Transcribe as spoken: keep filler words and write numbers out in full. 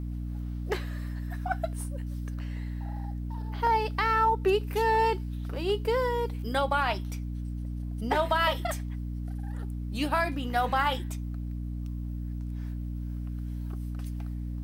What's that? Hey, ow, be good. Be good. No bite. No bite. You heard me, no bite.